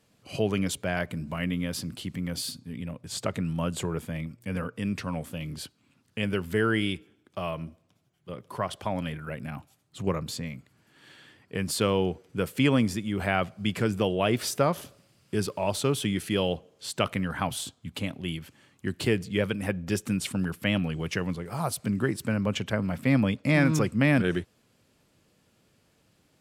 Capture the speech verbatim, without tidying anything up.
holding us back and binding us and keeping us, you know, stuck in mud sort of thing. And there are internal things, and they're very um, uh, cross-pollinated right now is what I'm seeing. And so the feelings that you have, because the life stuff is also, so you feel stuck in your house. You can't leave. Your kids, you haven't had distance from your family, which everyone's like, oh, it's been great spending a bunch of time with my family. And mm, it's like, man, maybe.